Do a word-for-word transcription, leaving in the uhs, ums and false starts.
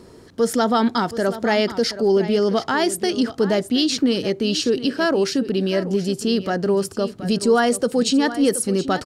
По словам авторов проекта «Школа Белого Аиста», их подопечные – это еще и хороший пример для детей и подростков. Ведь у аистов очень ответственный подход